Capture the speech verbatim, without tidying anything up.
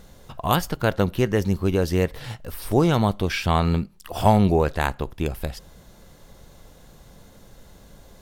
Azt akartam kérdezni, hogy azért folyamatosan hangoltátok ti a fesztivált.